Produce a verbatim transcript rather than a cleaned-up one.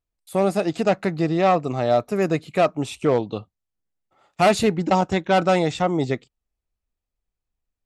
Sonra sen iki dakika geriye aldın hayatı ve dakika altmış iki oldu. Her şey bir daha tekrardan yaşanmayacak.